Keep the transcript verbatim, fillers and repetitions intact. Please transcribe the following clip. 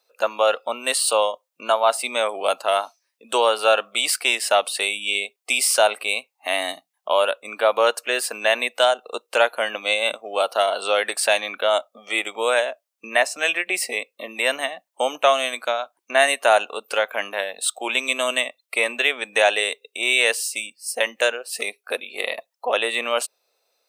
सितंबर उन्नीस सौ नवासी में हुआ था। दो हज़ार बीस के हिसाब से ये तीस साल के हैं और इनका बर्थ प्लेस नैनीताल उत्तराखंड में हुआ था। ज़ोडिएक साइन इनका विर्गो है। नेशनलिटी से इंडियन है। होम टाउन इनका नैनीताल उत्तराखंड है। स्कूलिंग इन्होंने केंद्रीय विद्यालय ए एस सी सेंटर से करी है। College university